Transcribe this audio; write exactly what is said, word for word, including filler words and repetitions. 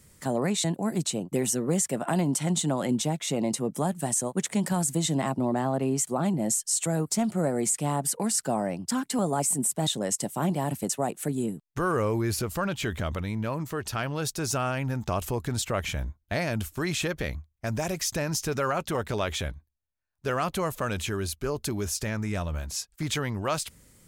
coloration, or itching. There's the risk of unintentional injection into a blood vessel, which can cause vision abnormalities, blindness, stroke, temporary scabs, or scarring. Talk to a licensed specialist to find out if it's right for you. Burrow is a furniture company known for timeless design and thoughtful construction, and free shipping, and that extends to their outdoor collection. Their outdoor furniture is built to withstand the elements, featuring rust